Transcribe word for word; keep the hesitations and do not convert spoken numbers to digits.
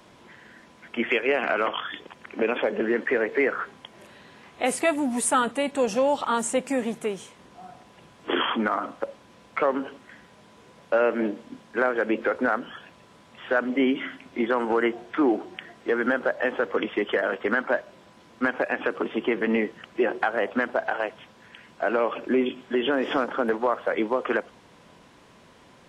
qui fait rien. Alors, maintenant, ça devient pire et pire. Est-ce que vous vous sentez toujours en sécurité? Non. Comme euh, là, j'habite Tottenham. Samedi, ils ont volé tout. Il n'y avait même pas un seul policier qui a arrêté. Même pas, même pas un seul policier qui est venu dire arrête, même pas arrête. Alors, les, les gens, ils sont en train de voir ça. Ils voient que la